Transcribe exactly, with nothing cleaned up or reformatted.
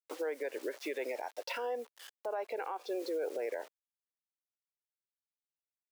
very good at refuting it at the time, but I can often do it later.